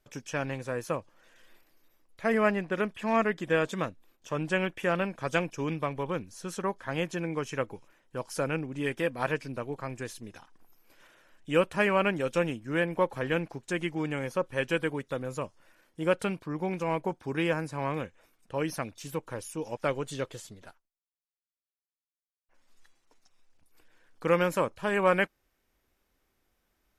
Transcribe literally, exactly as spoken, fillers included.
주최한 행사에서 타이완인들은 평화를 기대하지만 전쟁을 피하는 가장 좋은 방법은 스스로 강해지는 것이라고 역사는 우리에게 말해준다고 강조했습니다. 이어 타이완은 여전히 유엔과 관련 국제기구 운영에서 배제되고 있다면서 이 같은 불공정하고 불의한 상황을 더 이상 지속할 수 없다고 지적했습니다. 그러면서 타이완의